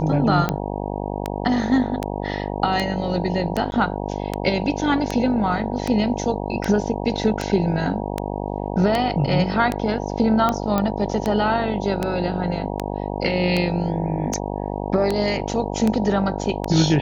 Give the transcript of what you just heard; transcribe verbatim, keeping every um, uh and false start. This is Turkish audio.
da. Aynen olabilirdi. Ha, e, bir tane film var. Bu film çok klasik bir Türk filmi ve Hı e, hı. herkes filmden sonra peçetelerce böyle hani e, böyle çok çünkü dramatik.